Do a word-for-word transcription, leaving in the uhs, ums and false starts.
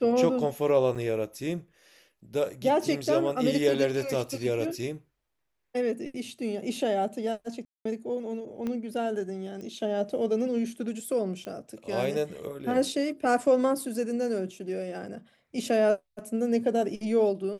Çok Doğru. konfor alanı yaratayım. Da, gittiğim Gerçekten zaman iyi yerlerde Amerika'daki tatil özgürlükü, yaratayım. evet, iş dünya, iş hayatı gerçekten Amerika onu, onu, onu güzel dedin yani iş hayatı oranın uyuşturucusu olmuş artık yani. Aynen her öyle. şey performans üzerinden ölçülüyor yani. İş hayatında ne kadar iyi olduğunu